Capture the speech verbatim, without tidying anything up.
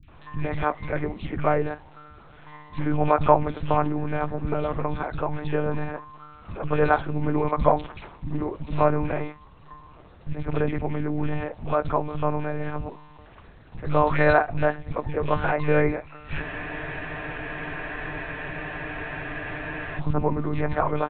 นะครับก็ดูคลิปไว้นะหรือผมมากล้องมันจะซ่อนอยู่นะผมแล้วเราก็ต้องหากล้องให้เจอนะฮะแต่ประเด็นหลักคือผมไม่รู้ว่ากล้องไม่รู้ซ่อนตรงไหนนี่คือประเด็นที่ผมไม่รู้นะฮะว่ากล้องมันซ่อนตรงไหนนะครับผมแต่ก็โอเคละนะก็เดี๋ยวก็หายเลยนะผมจะบอกไปดูเงียบเงาไปละ